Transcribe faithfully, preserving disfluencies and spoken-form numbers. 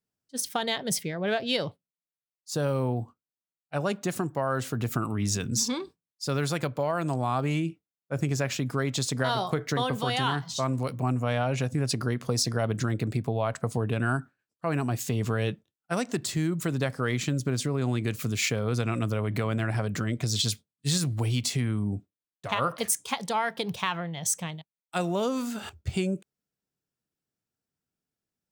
just fun atmosphere. What about you? So I like different bars for different reasons. Mm-hmm. So there's like a bar in the lobby I think is actually great just to grab oh, a quick drink bon before voyage. dinner. Bon, bon Voyage. I think that's a great place to grab a drink and people watch before dinner. Probably not my favorite. I like the Tube for the decorations, but it's really only good for the shows. I don't know that I would go in there to have a drink because it's just it's just way too dark. Ca- it's ca- dark and cavernous kind of. I love pink.